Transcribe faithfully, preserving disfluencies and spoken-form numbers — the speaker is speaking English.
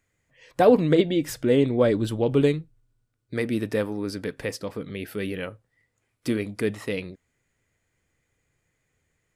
That would maybe explain why it was wobbling. Maybe the devil was a bit pissed off at me for, you know, doing good things.